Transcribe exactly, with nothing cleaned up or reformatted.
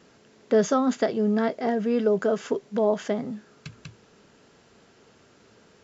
the songs that unite every local football fan